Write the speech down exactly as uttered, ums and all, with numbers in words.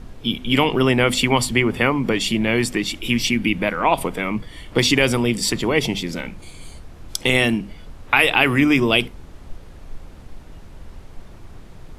you, you don't really know if she wants to be with him, but she knows that she, he, she would be better off with him, but she doesn't leave the situation she's in. And I, I really like